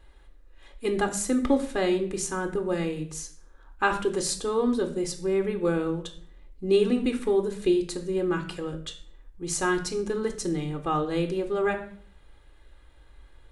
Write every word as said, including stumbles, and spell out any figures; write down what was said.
In that simple fane beside the Wades, after the storms of this weary world, kneeling before the feet of the Immaculate, reciting the litany of Our Lady of Loretta.